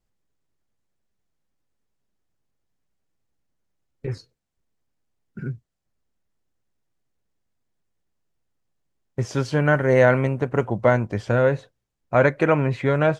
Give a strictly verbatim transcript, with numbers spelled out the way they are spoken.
Es, Eso suena realmente preocupante, ¿sabes? Ahora que lo mencionas,